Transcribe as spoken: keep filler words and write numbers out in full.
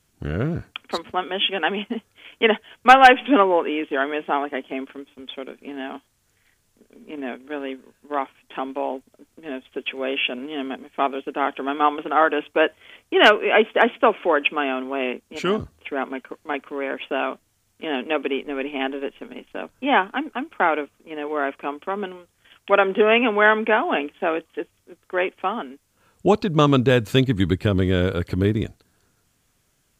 Yeah. From Flint, Michigan. I mean, you know, my life's been a little easier. I mean, it's not like I came from some sort of, you know, you know, really rough, tumble, you know, situation. You know, my, my father's a doctor, my mom was an artist, but you know, I, I still forged my own way, you sure. know, throughout my my career. So, you know, nobody nobody handed it to me. So, yeah, I'm I'm proud of you know where I've come from and what I'm doing and where I'm going. So it's it's, it's great fun. What did Mom and Dad think of you becoming a, a comedian?